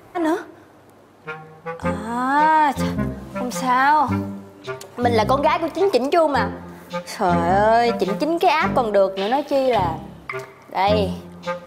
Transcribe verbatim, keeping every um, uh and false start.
Anh hả? À, không sao. Mình là con gái của chính Chỉnh Chu mà. Trời ơi, chỉnh chính cái áp còn được nữa, nói chi là... Đây,